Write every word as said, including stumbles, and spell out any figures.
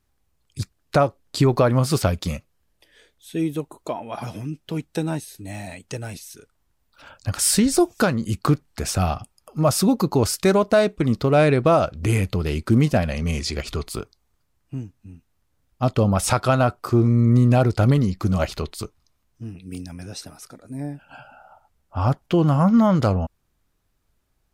行った記憶あります最近。水族館は本当行ってないっすね。行ってないっす。なんか水族館に行くってさ、まあすごくこうステロタイプに捉えればデートで行くみたいなイメージが一つ。うんうん。あとはまあさかなクンになるために行くのが一つ。うん、みんな目指してますからね。あと何なんだろ